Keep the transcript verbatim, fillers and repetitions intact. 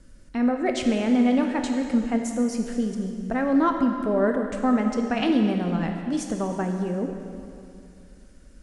I am a rich man, and I know how to recompense those who please me, but I will not be bored or tormented by any man alive, least of all by you.